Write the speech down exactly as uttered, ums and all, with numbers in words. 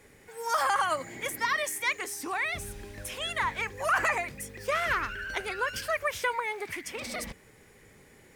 Whoa! Is that a Stegosaurus? Tina, it worked! Yeah, and it looks like we're somewhere in the Cretaceous